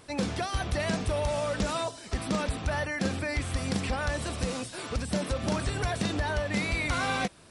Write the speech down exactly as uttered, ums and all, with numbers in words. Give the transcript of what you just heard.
a goddamn door. No, it's much better to face these kinds of things with a sense of poison rationality.